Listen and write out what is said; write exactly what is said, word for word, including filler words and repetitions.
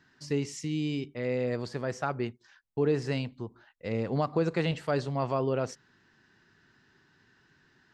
sei se é, você vai saber. Por exemplo, é, uma coisa que a gente faz uma valoração